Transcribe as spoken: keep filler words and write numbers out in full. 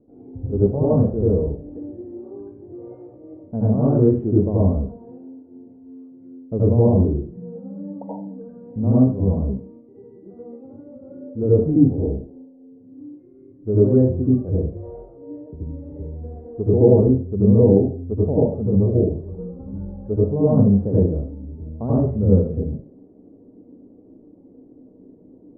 with a quiet girl, an Irish goodbye, a Balu, Night Ride, Le Pupil, The Red Suitcase, The Boy, The Mole, The Fox and the Horse, The Flying Sailor, Ice Merchant,